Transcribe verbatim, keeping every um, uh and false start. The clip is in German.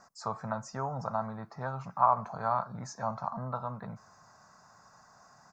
Zur Finanzierung seiner militärischen Abenteuer ließ er unter anderem den